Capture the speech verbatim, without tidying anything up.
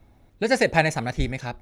แล้วจะเสร็จภายในสามนาทีไหมครับ